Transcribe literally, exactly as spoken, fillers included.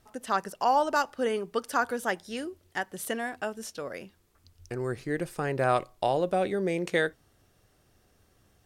The Talk is all about putting book talkers like you at the center of the story. And we're here to find out all about your main character.